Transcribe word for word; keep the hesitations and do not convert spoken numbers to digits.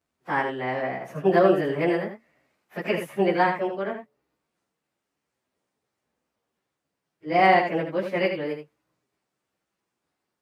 بتاع الصن داونز اللي هنا ده، فاكر السن ده كام كرة؟ لا كانت بوش رجله دي.